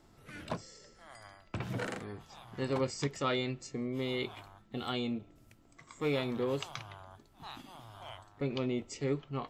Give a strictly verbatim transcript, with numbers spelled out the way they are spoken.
Right. There was six iron to make an iron, three iron doors. I think we'll need two, not